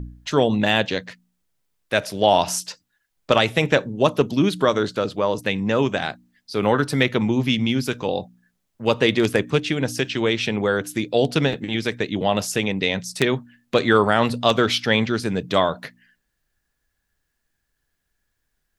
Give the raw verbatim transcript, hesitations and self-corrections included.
natural magic that's lost. But I think that what the Blues Brothers does well is they know that. So in order to make a movie musical, what they do is they put you in a situation where it's the ultimate music that you want to sing and dance to, but you're around other strangers in the dark.